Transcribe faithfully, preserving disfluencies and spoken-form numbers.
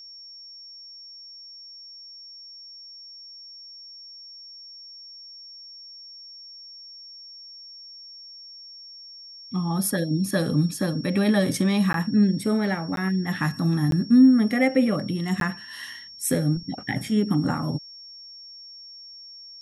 อ๋อเสริมเสริมเสริมไปด้วยเลยใช่ไหมคะอืมช่วงเวลาว่างนะคะตรงนั้นอืมมันก็ได้ประโยชน์ดีนะคะเสริมกับอาชีพของเรา